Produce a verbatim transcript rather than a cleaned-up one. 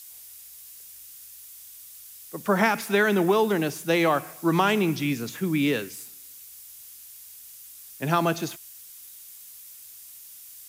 But perhaps there in the wilderness, they are reminding Jesus who he is and how much his